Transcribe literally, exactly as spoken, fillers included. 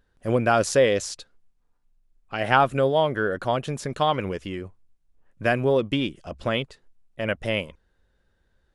And when thou sayest, I have no longer a conscience in common with you, then will it be a plaint and a pain.